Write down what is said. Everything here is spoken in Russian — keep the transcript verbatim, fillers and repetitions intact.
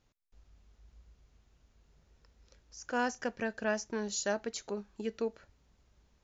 сказка про красную шапочку ютуб